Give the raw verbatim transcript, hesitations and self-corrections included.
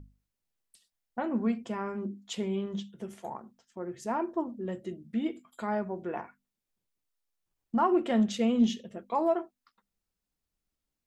And we can change the font. For example, let it be Kaibo black. Now we can change the color.